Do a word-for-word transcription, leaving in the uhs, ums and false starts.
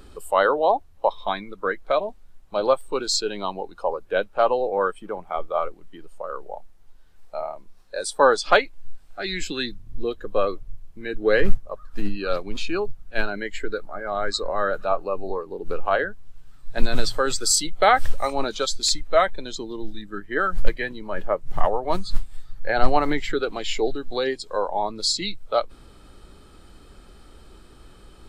the firewall behind the brake pedal. My left foot is sitting on what we call a dead pedal, or if you don't have that, it would be the firewall. Um, as far as height, I usually look about midway up the uh, windshield, and I make sure that my eyes are at that level or a little bit higher. And then as far as the seat back, I want to adjust the seat back, and there's a little lever here. Again, you might have power ones. And I want to make sure that my shoulder blades are on the seat. That